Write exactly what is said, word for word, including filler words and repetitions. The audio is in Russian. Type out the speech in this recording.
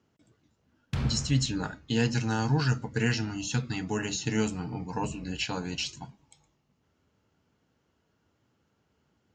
Действительно, ядерное оружие по-прежнему несет наиболее серьезную угрозу для человечества.